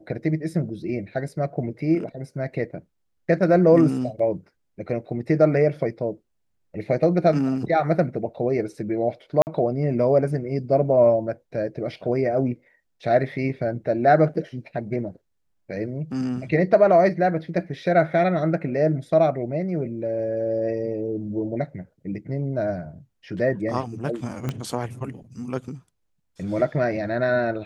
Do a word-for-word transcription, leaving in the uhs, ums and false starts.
الكاراتيه بيتقسم جزئين، حاجه اسمها كوميتيه وحاجه اسمها كاتا. كاتا ده اللي هو امم. الاستعراض، لكن الكوميتيه ده اللي هي الفايتات. الفايتات بتاعت امم. الكاراتيه عامه بتبقى قويه، بس بيبقى محطوط لها قوانين، اللي هو لازم ايه الضربه ما ت- تبقاش قويه قوي، مش عارف ايه، فانت اللعبه بتبقى متحجمه، فاهمني. امم. لكن انت بقى لو عايز لعبه تفيدك في الشارع فعلا، عندك اللي هي المصارعه الروماني وال والملاكمه، الاثنين شداد يعني، اه، شداد قوي. ملاكمة يا باشا، صباح الفل، ملاكمة. الملاكمه يعني انا